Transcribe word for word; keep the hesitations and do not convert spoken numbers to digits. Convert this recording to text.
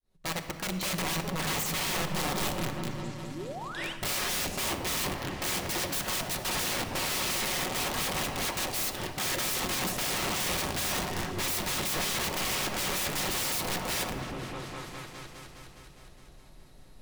para pekerja dan penghasilan